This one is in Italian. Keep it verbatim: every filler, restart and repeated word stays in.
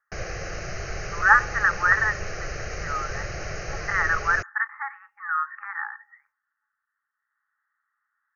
Durante la guerra di secessione, i Delaware preferì non schierarsi.